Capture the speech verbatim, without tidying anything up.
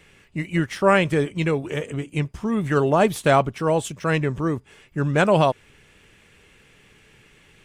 you're trying to, you know, improve your lifestyle, but you're also trying to improve your mental health.